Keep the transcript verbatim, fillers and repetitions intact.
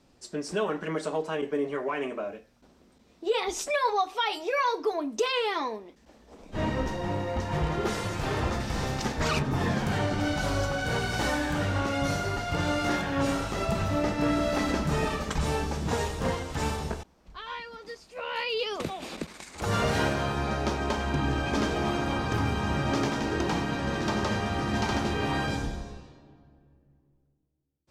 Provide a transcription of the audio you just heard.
It's been snowing pretty much the whole time you've been in here whining about it. Yeah, snowball fight! You're all going down! I will destroy you!